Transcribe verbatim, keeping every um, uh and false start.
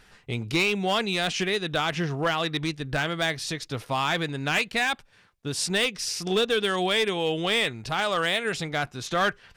In game one yesterday, the Dodgers rallied to beat the Diamondbacks six to five. In the nightcap, the Snakes slither their way to a win. Tyler Anderson got the start.